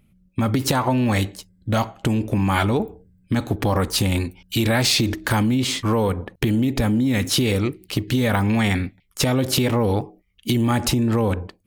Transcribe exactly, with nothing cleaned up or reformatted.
ma bicako ng'wec dok tung kumalo me kuporo ceng i Rashid Kamish Road pi mita mia acel ki pyera ang'wen calo cito i Martin Road.